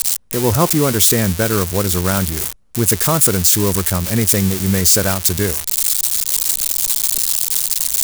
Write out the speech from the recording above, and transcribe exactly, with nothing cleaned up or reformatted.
It will help you understand better of what is around you, with the confidence to overcome anything that you may set out to do.